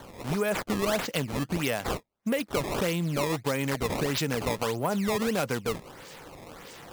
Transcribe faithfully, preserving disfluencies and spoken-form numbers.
U S P S and U P S. Make the same no-brainer decision as over one million other businesses.